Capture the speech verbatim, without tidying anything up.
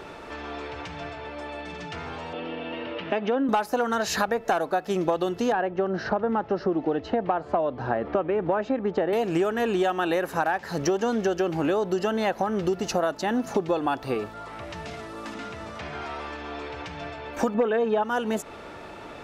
একজন বার্সেলোনার সাবেক তারকা কিংবদন্তি আরেকজন সবেমাত্র শুরু করেছে বার্সা অধ্যায়। তবে বয়সের বিচারে লিওনেল ইয়ামালের ফারাক যোজন যোজন হলেও দুজনই এখন দুটি ছড়াচ্ছেন ফুটবল মাঠে। ফুটবলে ইয়ামাল মেসি